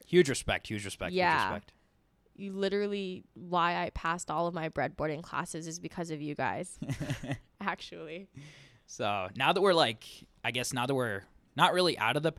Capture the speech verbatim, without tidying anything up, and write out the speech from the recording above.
Huge respect, huge respect, yeah. huge respect. You literally, why I passed all of my breadboarding classes is because of you guys, actually. So now that we're like, I guess now that we're not really out of the